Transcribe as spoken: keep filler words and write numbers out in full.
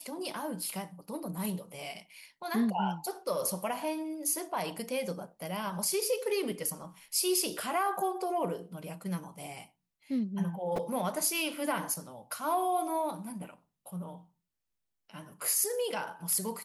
人に会う機会もほとんどないので、もうなんか、うんうん。ちょっとそこら辺スーパー行く程度だったら、もう シーシー クリームってその シーシー、カラーコントロールの略なので、あの、うんうん。こう、もう私普段その顔の、なんだろう、この、あの、くすみがもうすごく